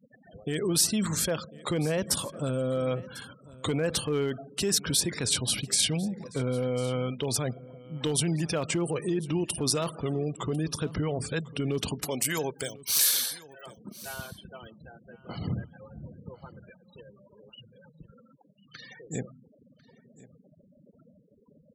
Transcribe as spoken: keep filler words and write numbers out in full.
Et aussi vous faire connaître, euh, connaître euh, qu'est-ce que c'est que la science-fiction euh, dans, un, dans une littérature et d'autres arts que l'on connaît très peu en fait de notre point de vue européen. Et